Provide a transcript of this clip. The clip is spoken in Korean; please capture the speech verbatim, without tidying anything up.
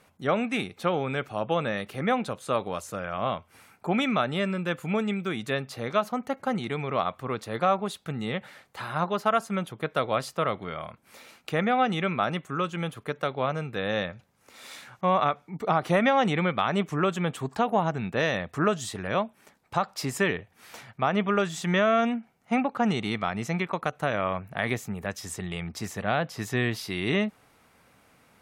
영디, 저 오늘 법원에 개명 접수하고 왔어요. 고민 많이 했는데 부모님도 이젠 제가 선택한 이름으로 앞으로 제가 하고 싶은 일 다 하고 살았으면 좋겠다고 하시더라고요. 개명한 이름 많이 불러주면 좋겠다고 하는데 어, 아, 아 개명한 이름을 많이 불러주면 좋다고 하던데 불러주실래요? 박지슬. 많이 불러주시면 행복한 일이 많이 생길 것 같아요. 알겠습니다. 지슬님, 지슬아, 지슬씨.